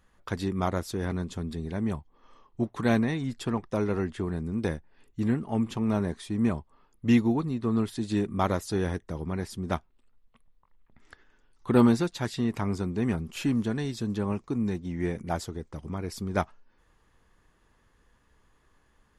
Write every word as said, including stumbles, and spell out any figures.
가지 말았어야 하는 전쟁이라며 우크라이나에 이천억 달러를 지원했는데 이는 엄청난 액수이며 미국은 이 돈을 쓰지 말았어야 했다고 말했습니다. 그러면서 자신이 당선되면 취임 전에 이 전쟁을 끝내기 위해 나서겠다고 말했습니다.